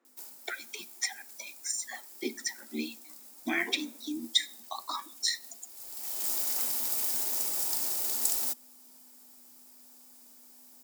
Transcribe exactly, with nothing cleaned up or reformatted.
predictor takes the victory margin into account.